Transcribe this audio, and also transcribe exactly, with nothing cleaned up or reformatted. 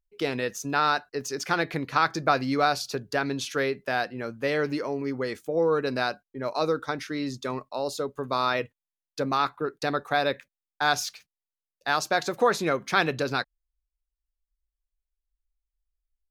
and it's not, it's, it's kind of concocted by the U S to demonstrate that, you know, they're the only way forward and that, you know, other countries don't also provide democ- democratic-esque aspects. Of course, you know, China does not